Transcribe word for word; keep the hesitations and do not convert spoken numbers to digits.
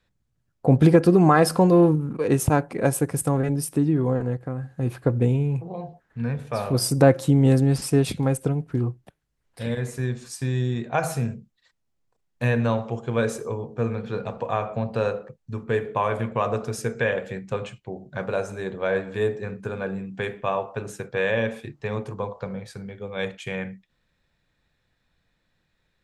Complica tudo mais quando essa, essa questão vem do exterior, né, cara? Aí fica bem. Pô, nem Se fala. fosse daqui mesmo, ia ser acho que mais tranquilo. É, se, se, assim, é não, porque vai ser, ou, pelo menos a, a conta do PayPal é vinculada ao teu C P F, então, tipo, é brasileiro, vai ver entrando ali no PayPal pelo C P F, tem outro banco também, se não me engano, é R T M.